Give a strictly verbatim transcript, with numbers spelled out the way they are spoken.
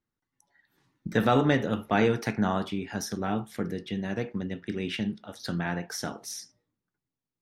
Development of biotechnology has allowed for the genetic manipulation of somatic cells.